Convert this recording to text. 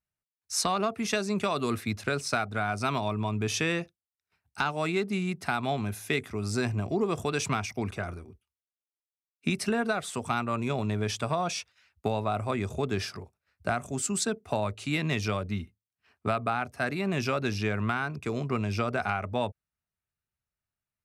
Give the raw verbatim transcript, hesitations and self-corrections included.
سالها پیش از اینکه آدولف هیتلر صدر اعظم آلمان بشه، عقایدی تمام فکر و ذهن او رو به خودش مشغول کرده بود. هیتلر در سخنرانی‌ها و نوشته‌هاش باورهای خودش رو در خصوص پاکی نژادی و برتری نژاد ژرمن که اون رو نژاد ارباب